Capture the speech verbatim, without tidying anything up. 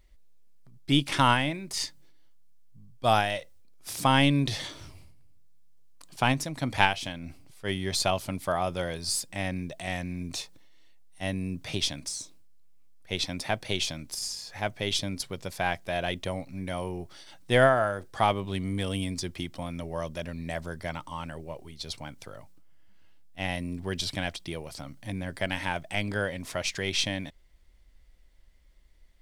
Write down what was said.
be kind, but find find some compassion for yourself and for others, and and and patience. Patience. Have patience. Have patience with the fact that I don't know. There are probably millions of people in the world that are never going to honor what we just went through. And we're just going to have to deal with them. And they're going to have anger and frustration.